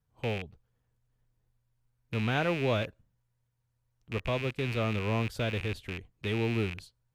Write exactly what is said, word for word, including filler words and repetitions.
hold. No matter what, Republicans are on the wrong side of history. They will lose.